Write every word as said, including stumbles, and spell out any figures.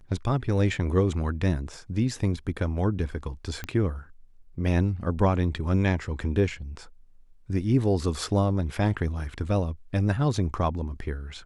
As population grows more dense, these things become more difficult to secure. Men are brought into unnatural conditions. The evils of slum and factory life develop, and the housing problem appears.